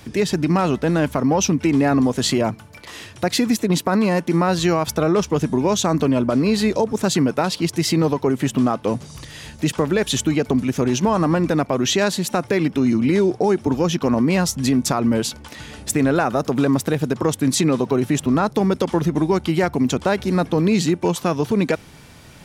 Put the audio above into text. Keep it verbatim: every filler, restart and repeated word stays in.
Οι ΗΠΑ ετοιμάζονται να εφαρμόσουν τη νέα νομοθεσία. Ταξίδι στην Ισπανία ετοιμάζει ο Αυστραλός Πρωθυπουργός Άντονι Αλμπανίζη, όπου θα συμμετάσχει στη Σύνοδο Κορυφής του ΝΑΤΟ. Τις προβλέψεις του για τον πληθωρισμό αναμένεται να παρουσιάσει στα τέλη του Ιουλίου ο Υπουργός Οικονομίας Jim Chalmers. Στην Ελλάδα, το βλέμμα στρέφεται προς την Σύνοδο Κορυφής του ΝΑΤΟ, με τον Πρωθυπουργό Κυριάκο Μητσοτάκη να τονίζει πως θα δοθούν οι